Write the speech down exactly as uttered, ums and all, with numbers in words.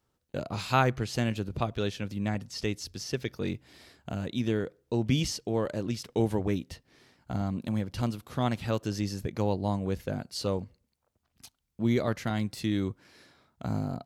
a high percentage of the population of the United States specifically uh, either obese or at least overweight. Um, and we have tons of chronic health diseases that go along with that. So we are trying to uh,